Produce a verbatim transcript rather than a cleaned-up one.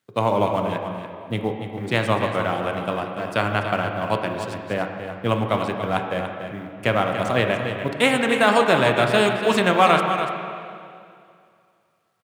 Tohon olohuoneen niinku niinku siihen sohvapöydän alle niitä laittaa, et sehän on näppärää, että ne on hotellissa sitten ja niillä on mukava sitten lähteä keväällä taas ajelee. Mut eihän ne mitään hotelleita oo, se on joku kusinen varas